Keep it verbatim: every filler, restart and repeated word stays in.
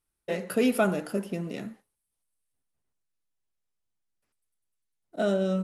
对，可以放在客厅里。呃，